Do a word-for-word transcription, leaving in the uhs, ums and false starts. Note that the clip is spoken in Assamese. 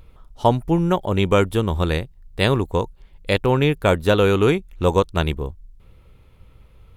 সম্পূৰ্ণ অনিবাৰ্য নহ'লে তেওঁলোকক এটৰ্নীৰ কাৰ্যালয়লৈ লগত নানিব।